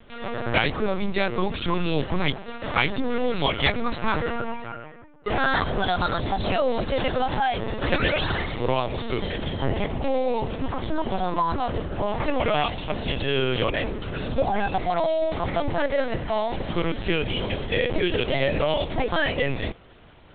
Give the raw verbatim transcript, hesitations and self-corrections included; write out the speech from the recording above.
ライクアウィンジャートークショーも行い、会場を盛り上げました。さあ、この話を教えてください。フロアムス。えっと、昔の車なんですか？これははちじゅうよねん。あれだから、発達されてるんですか？フルキューディーって言って、きゅうじゅうにねんのエンジン。